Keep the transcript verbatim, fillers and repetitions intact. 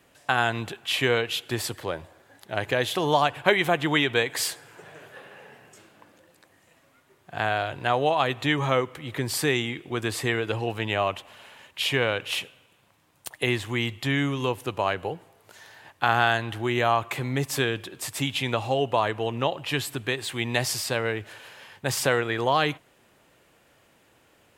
and church discipline. Okay, just a lie. Hope you've had your Weetabix. Uh, now, what I do hope you can see with us here at the Hull Vineyard Church is we do love the Bible, and we are committed to teaching the whole Bible, not just the bits we necessarily necessarily like.